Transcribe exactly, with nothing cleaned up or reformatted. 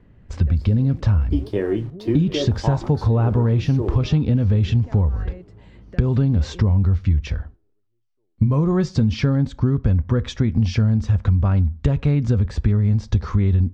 It's the beginning of time. He carried two Each successful collaboration pushing innovation forward, building a stronger future. Motorist Insurance Group and Brick Street Insurance have combined decades of experience to create an